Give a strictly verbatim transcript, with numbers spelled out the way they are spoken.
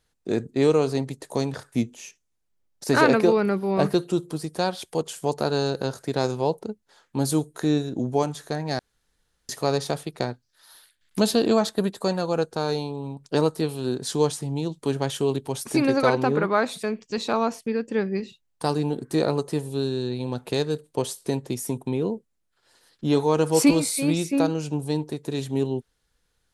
eh, euros em Bitcoin retidos. Ou Ah, seja, na aquele, boa, na boa. aquele que tu depositares, podes voltar a, a retirar de volta, mas o que o bónus que ganhar, tens que lá deixar ficar. Mas eh, eu acho que a Bitcoin agora está em. Ela teve. Chegou aos cem mil, depois baixou ali para os Sim, setenta e mas agora tal está para mil. baixo, portanto, deixar lá subir outra vez. Está ali no- te- ela teve em uma queda para os setenta e cinco mil e agora voltou a Sim, sim, subir, está sim. nos noventa e três mil.